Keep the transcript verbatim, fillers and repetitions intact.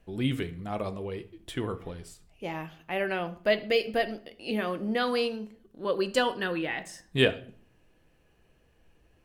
leaving, not on the way to her place. Yeah, I don't know. But, but, but you know, knowing what we don't know yet. Yeah.